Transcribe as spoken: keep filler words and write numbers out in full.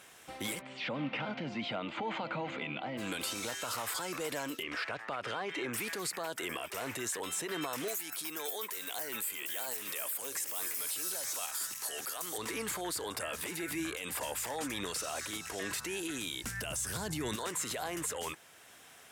Jetzt schon Karte sichern, Vorverkauf in allen Mönchengladbacher Freibädern, im Stadtbad Reit, im Vitusbad, im Atlantis und Cinema Movie Kino und in allen Filialen der Volksbank Mönchengladbach. Programm und Infos unter w w w punkt n v v dash a g punkt d e. Das Radio neunzig Komma eins und